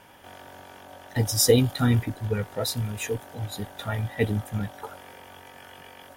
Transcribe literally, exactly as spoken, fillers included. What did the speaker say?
At the same time people were passing on short balls at time heading for Mecca.